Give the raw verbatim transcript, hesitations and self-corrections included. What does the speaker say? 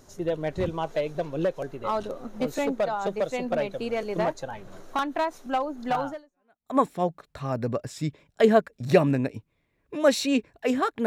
ಇದೆ ಮೆಟೀರಿಯಲ್ ಮಾತ್ರ एकदम ಒಳ್ಳೆ ಕ್ವಾಲಿಟಿ ಇದೆ ಹೌದು ಡಿಫರೆಂಟ್ ಡಿಫರೆಂಟ್ ಮೆಟೀರಿಯಲ್ ಇದೆ ಕಾಂಟ್ರಾಸ್ಟ್ ಬ್ಲೌಸ್ ಬ್ಲೌಸ್ ಅಮ್ಮ ಫೌಕ್ ಥಾದಬ ಅಸಿ ಐಹಕ್ ಯಾಮ್ನ ngai ಮಸಿ ಐಹಕ್